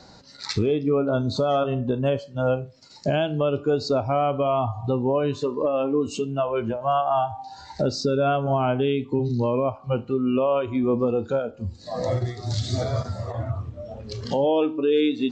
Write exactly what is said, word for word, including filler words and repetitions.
Radio Al-Ansar International, and Markaz Sahaba, the voice of Ahlul Sunnah wal Jama'ah. Assalamu alaikum wa rahmatullahi wa barakatuh. All praise